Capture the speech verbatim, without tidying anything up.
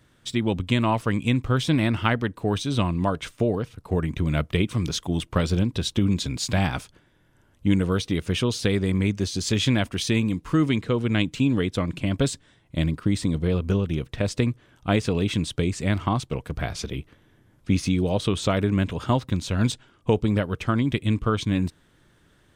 City will begin offering in-person and hybrid courses on March fourth, according to an update from the school's president to students and staff. University officials say they made this decision after seeing improving covid nineteen rates on campus and increasing availability of testing, isolation space, and hospital capacity. V C U also cited mental health concerns, hoping that returning to in-person in-